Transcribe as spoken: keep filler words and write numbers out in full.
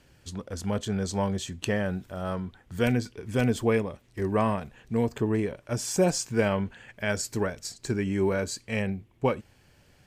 as much and as long as you can. Um, Venezuela, Iran, North Korea, assess them as threats to the U S and what